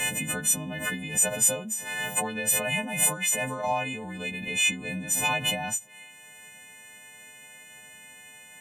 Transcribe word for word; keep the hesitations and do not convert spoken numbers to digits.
If you've heard some of my previous episodes, for this, I had my first ever audio-related issue in this podcast.